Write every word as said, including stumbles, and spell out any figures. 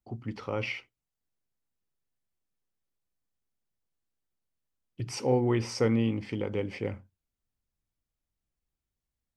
beaucoup plus trash. It's always sunny in Philadelphia.